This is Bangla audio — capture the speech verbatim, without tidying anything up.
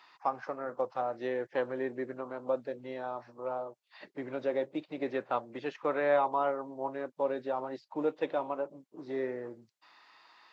ফাংশনের কথা যে ফ্যামিলির বিভিন্ন মেম্বারদের নিয়ে আমরা বিভিন্ন জায়গায় পিকনিকে যেতাম। বিশেষ করে আমার মনে পড়ে যে আমার স্কুলের থেকে আমার যে